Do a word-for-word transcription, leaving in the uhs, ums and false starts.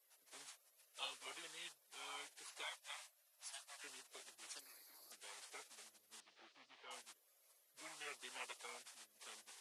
Uh, what do you need uh, to start? You need for investment bank account, then you need a G T B account, junior demat account, then